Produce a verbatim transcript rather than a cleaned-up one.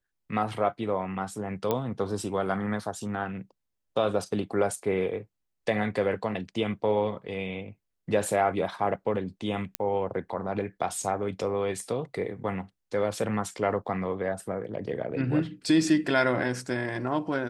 más rápido o más lento. Entonces igual a mí me fascinan todas las películas que tengan que ver con el tiempo, eh, ya sea viajar por el tiempo, recordar el pasado y todo esto, que bueno, te va a ser más claro cuando veas la de la llegada igual. Ujú. Sí, sí, claro. Este, no, pues